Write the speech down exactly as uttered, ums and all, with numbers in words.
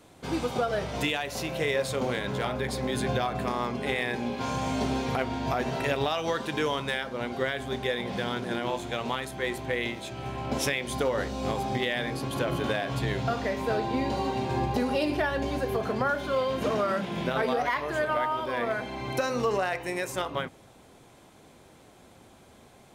People spell it D I C K S O N, john dixon music dot com, and I, I had a lot of work to do on that, but I'm gradually getting it done, and I've also got a MySpace page, same story. I'll be adding some stuff to that too. Okay, so you do any kind of music for commercials, or are you an actor at all? Or? Done a little acting, that's not my